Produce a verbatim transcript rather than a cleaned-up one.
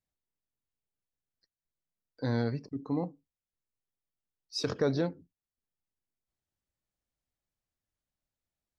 Un rythme comment? Circadien?